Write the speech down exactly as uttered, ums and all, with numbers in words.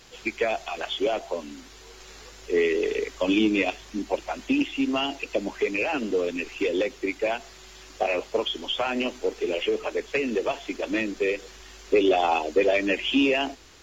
a la ciudad con, eh, con líneas importantísimas. Estamos generando energía eléctrica para los próximos años, porque La Rioja depende básicamente de la, de la energía